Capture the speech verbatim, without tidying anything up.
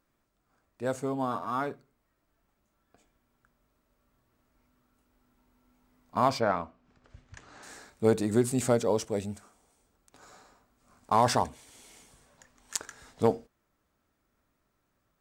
der Firma Archer. Leute, ich will es nicht falsch aussprechen. Archer. So.